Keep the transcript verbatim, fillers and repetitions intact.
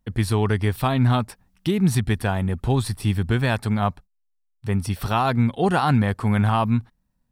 Episode gefallen hat, geben Sie bitte eine positive Bewertung ab. Wenn Sie Fragen oder Anmerkungen haben,